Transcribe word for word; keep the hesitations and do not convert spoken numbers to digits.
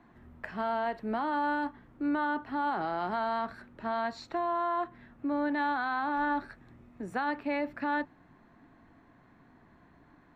Kadma mapach pashta munach zakef kad